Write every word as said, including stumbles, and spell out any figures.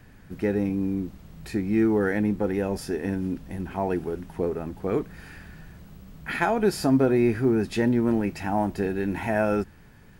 getting to you or anybody else in, in Hollywood, quote unquote. How does somebody who is genuinely talented and has